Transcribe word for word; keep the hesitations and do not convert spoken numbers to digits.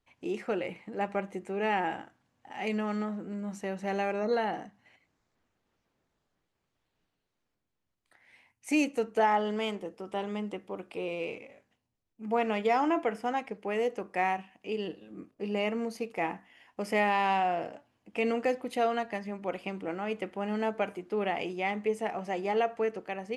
Híjole, la partitura, ay, no, no, no sé, o sea, la verdad la... Sí, totalmente, totalmente, porque, bueno, ya una persona que puede tocar y, l- y leer música, o sea, que nunca ha escuchado una canción, por ejemplo, ¿no? Y te pone una partitura y ya empieza, o sea, ya la puede tocar así.